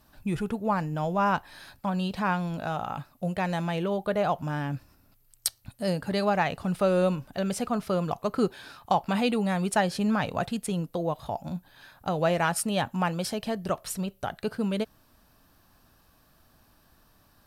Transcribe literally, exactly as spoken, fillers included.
อยู่ทุกๆวันเนาะว่าตอนนี้ทางเอ่อองค์การอนามัยโลกก็ได้ออกมาเออเขาเรียกว่าอะไรคอนเฟิร์มเออไม่ใช่คอนเฟิร์มหรอกก็คือออกมาให้ดูงานวิจัยชิ้นใหม่ว่าที่จริงตัวของเอ่อไวรัสเนี่ยมันไม่ใช่แค่ drop smittat ก็คือไม่ได้